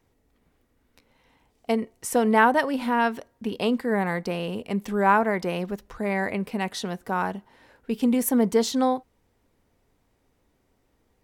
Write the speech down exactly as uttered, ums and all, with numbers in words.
And so now that we have the anchor in our day and throughout our day with prayer and connection with God, we can do some additional